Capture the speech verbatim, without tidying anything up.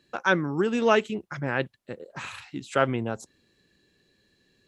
I'm really liking, I mean, I, he's driving me nuts.